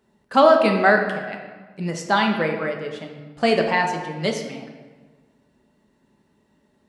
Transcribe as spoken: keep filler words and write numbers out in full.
Kullak and Mertke, in the Steingraber edition, play the passage in this manner.